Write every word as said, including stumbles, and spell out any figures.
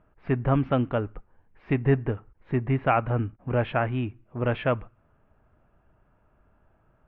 सिद्धम संकल्प, सिद्धिद्ध, सिद्धि साधन, वृषाही, वृषभ।